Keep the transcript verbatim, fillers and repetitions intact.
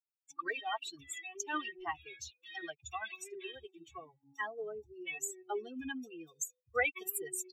Great options: towing package, electronic stability control, alloy wheels, aluminum wheels, brake assist,